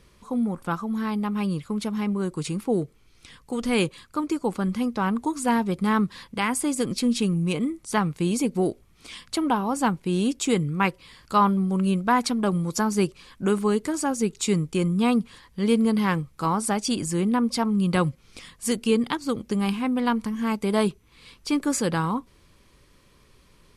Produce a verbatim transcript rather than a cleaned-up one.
không một và không hai năm hai nghìn không trăm hai mươi của Chính phủ. Cụ thể, Công ty Cổ phần Thanh toán Quốc gia Việt Nam đã xây dựng chương trình miễn giảm phí dịch vụ. Trong đó, giảm phí chuyển mạch còn một nghìn ba trăm đồng một giao dịch đối với các giao dịch chuyển tiền nhanh liên ngân hàng có giá trị dưới năm trăm nghìn đồng, dự kiến áp dụng từ ngày hai mươi lăm tháng hai tới đây. Trên cơ sở đó,